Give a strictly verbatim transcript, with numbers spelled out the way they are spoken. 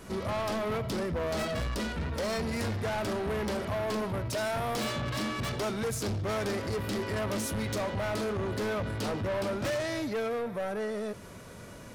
You are a playboy, and you've got a women all over town. But listen, buddy, if you ever sweet talk my little girl, I'm gonna lay your body